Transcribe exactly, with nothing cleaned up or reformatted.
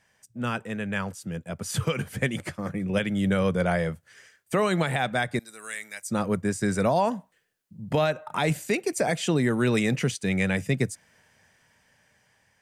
not an announcement episode of any kind, letting you know that I have throwing my hat back into the ring. That's not what this is at all. But I think it's actually a really interesting, and I think it's